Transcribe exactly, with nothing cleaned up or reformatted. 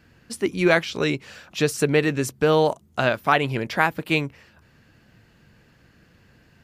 that you actually just submitted this bill uh, fighting human trafficking.